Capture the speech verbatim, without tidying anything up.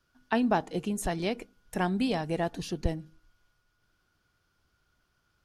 Hainbat ekintzailek tranbia geratu zuten.